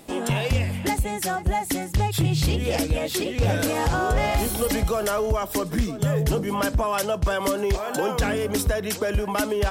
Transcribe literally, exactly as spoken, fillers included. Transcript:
Yeah, yeah. Blessings on blessings make me shake, yeah, yeah, shake, yeah, yeah, oh, yeah. This no be gonna who I for be. No be my power, not by money. Won't I hear me steady, pelu mami.